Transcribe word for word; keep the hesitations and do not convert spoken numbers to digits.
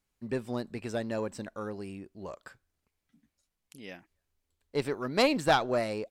ambivalent because I know it's an early look. Yeah. If it remains that way,